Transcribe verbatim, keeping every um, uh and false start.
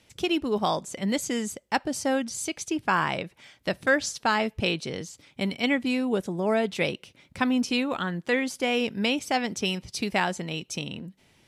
Kitty Buchholz, and this is episode sixty-five, The First Five Pages, an interview with Laura Drake, coming to you on Thursday, May seventeenth, two thousand eighteen.